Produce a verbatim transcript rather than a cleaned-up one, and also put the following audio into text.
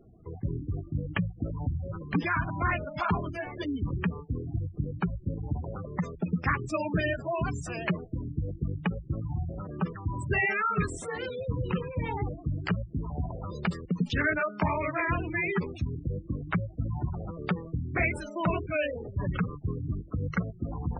Gotta fight the powers that be. Got so many voices. Stay on the scene. Turn up all around me. Faces full of pain.